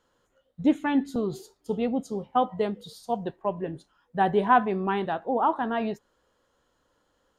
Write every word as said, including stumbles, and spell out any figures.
different tools to be able to help them to solve the problems that they have in mind that, oh, how can I use